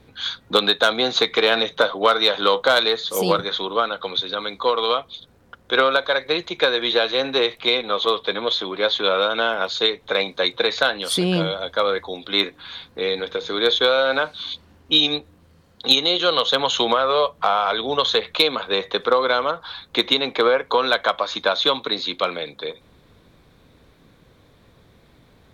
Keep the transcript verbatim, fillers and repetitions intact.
donde también se crean estas guardias locales sí. o guardias urbanas, como se llama en Córdoba. Pero la característica de Villa Allende es que nosotros tenemos seguridad ciudadana hace treinta y tres años, sí. acaba, acaba de cumplir eh, nuestra seguridad ciudadana, y, y en ello nos hemos sumado a algunos esquemas de este programa que tienen que ver con la capacitación principalmente.